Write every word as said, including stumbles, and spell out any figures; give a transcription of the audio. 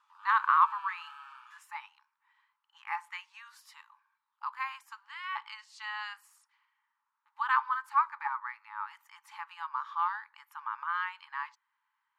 not operate the same as they used to. Okay, so that is just what I want to talk about right now. It's it's heavy on my heart, it's on my mind, and I